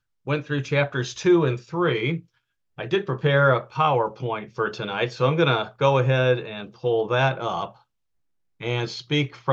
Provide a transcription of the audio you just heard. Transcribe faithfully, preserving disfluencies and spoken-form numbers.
went through chapters two and three. I did prepare a PowerPoint for tonight, so I'm going to go ahead and pull that up and speak from